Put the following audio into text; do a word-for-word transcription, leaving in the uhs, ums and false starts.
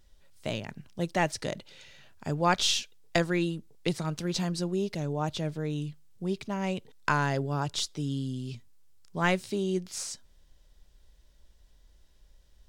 fan. Like, that's good. I watch every, it's on three times a week. I watch every weeknight. I watch the live feeds.